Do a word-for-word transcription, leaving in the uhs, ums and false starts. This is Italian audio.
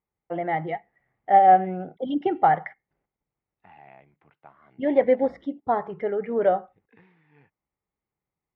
alle medie. Ehm, i Linkin Park. Eh, Io li importante. avevo skippati, te lo giuro.